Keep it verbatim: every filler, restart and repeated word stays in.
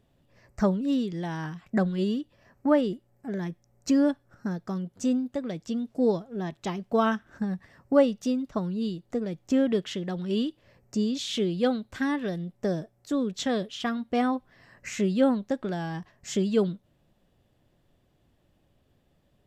Thống ý là đồng ý, wei là chưa, còn jin tức là jin của là trải qua. Wei jin thống ý tức là chưa được sự đồng ý. Chỉ sử dụng tha人的注册商标. Sử dụng tức là sử dụng.